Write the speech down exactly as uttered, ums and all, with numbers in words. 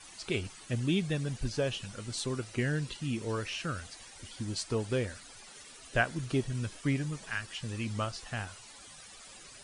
escape and leave them in possession of a sort of guarantee or assurance that he was still there. That would give him the freedom of action that he must have.